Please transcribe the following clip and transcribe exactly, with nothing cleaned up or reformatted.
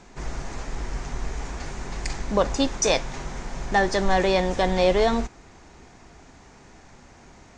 บทที่เจ็ดเราจะมาเรียนกันในเรื่อง